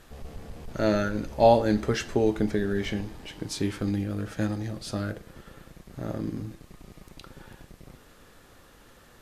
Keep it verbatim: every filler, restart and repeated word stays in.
Uh, all in push-pull configuration, as you can see from the other fan on the outside. Um,